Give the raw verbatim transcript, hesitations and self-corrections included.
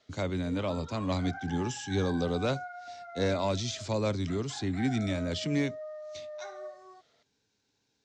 Kaybedenlere Allah'tan rahmet diliyoruz. Yaralılara da e, acil şifalar diliyoruz sevgili dinleyenler. Şimdi